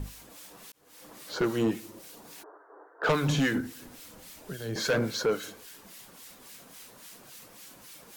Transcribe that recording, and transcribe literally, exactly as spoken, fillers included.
So we come to you with a sense of